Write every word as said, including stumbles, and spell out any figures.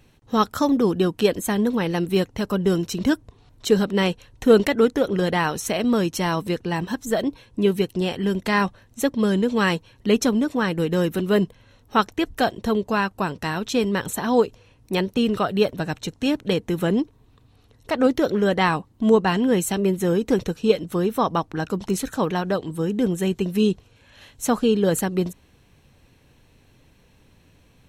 hoặc không đủ điều kiện sang nước ngoài làm việc theo con đường chính thức. Trường hợp này, thường các đối tượng lừa đảo sẽ mời chào việc làm hấp dẫn như việc nhẹ lương cao, giấc mơ nước ngoài, lấy chồng nước ngoài đổi đời vân vân, hoặc tiếp cận thông qua quảng cáo trên mạng xã hội, nhắn tin gọi điện và gặp trực tiếp để tư vấn. Các đối tượng lừa đảo, mua bán người sang biên giới thường thực hiện với vỏ bọc là công ty xuất khẩu lao động với đường dây tinh vi. Sau khi lừa sang biên